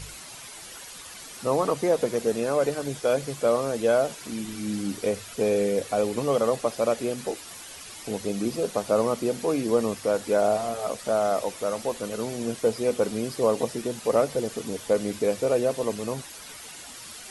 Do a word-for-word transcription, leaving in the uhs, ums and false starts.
No, bueno, fíjate que tenía varias amistades que estaban allá y este, algunos lograron pasar a tiempo, como quien dice, pasaron a tiempo y bueno, o sea, ya, o sea, optaron por tener una especie de permiso o algo así temporal que les permi- permitiera estar allá por lo menos